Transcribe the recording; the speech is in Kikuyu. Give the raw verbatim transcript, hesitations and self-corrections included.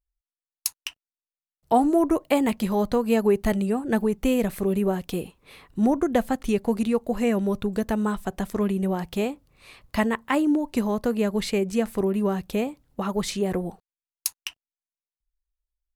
O mundu ena kihoto gia gwitanio na gwitira bururi wake. Mundu ndabatie kugirio kuheo motungata ma bata bururi-ini wake kana aimwo kihoto gia gucenjia bururi wake wa guciarwo.